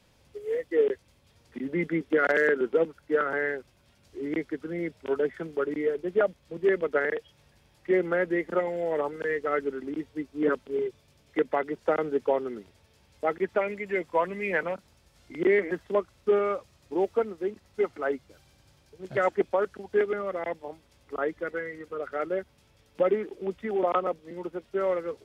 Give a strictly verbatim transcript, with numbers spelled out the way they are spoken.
है कि जीडीपी क्या है, रिजर्व्स क्या है, ये कितनी प्रोडक्शन बढ़ी है। देखिए आप मुझे बताएं कि मैं देख रहा हूँ और हमने एक आज रिलीज भी की अपनी कि पाकिस्तान इकोनॉमी, पाकिस्तान की जो इकोनॉमी है ना, ये इस वक्त ब्रोकन विंग्स पे फ्लाई कर, यानी कि आपके पर टूटे हुए और आप हम फ्लाई कर रहे हैं। ये मेरा ख्याल है बड़ी ऊंची उड़ान आप नहीं उड़ सकते, और अगर